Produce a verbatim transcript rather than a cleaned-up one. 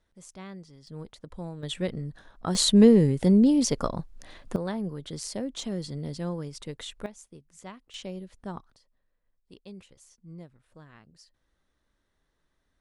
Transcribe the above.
The stanzas in which the poem is written are smooth and musical. The language is so chosen as always to express the exact shade of thought. The interest never flags.